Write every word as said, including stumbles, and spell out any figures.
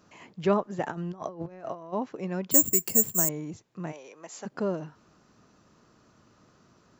jobs that I'm not aware of, you know, just because my my my circle